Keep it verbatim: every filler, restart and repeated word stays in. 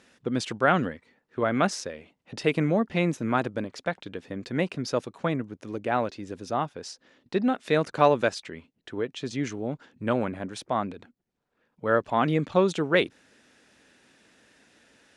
But Mister Brownrigg, who I must say, had taken more pains than might have been expected of him to make himself acquainted with the legalities of his office, did not fail to call a vestry, to which, as usual, no one had responded. Whereupon he imposed a rate